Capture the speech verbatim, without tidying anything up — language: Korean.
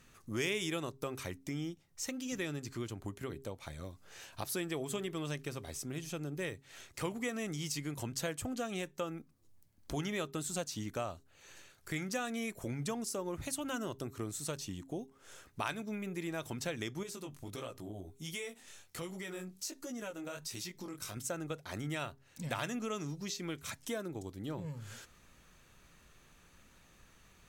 왜 이런 어떤 갈등이 생기게 되었는지 그걸 좀 볼 필요가 있다고 봐요. 앞서 이제 오선희 변호사님께서 말씀을 해주셨는데 결국에는 이 지금 검찰총장이 했던 본인의 어떤 수사 지휘가 굉장히 공정성을 훼손하는 어떤 그런 수사 지휘고 많은 국민들이나 검찰 내부에서도 보더라도 이게 결국에는 측근이라든가 제 식구를 감싸는 것 아니냐라는 네. 그런 의구심을 갖게 하는 거거든요. 음.